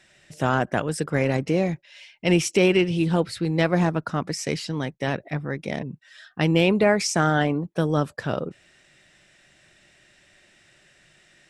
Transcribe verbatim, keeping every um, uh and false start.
thought that was a great idea. And he stated he hopes we never have a conversation like that ever again. I named our sign the Love Code.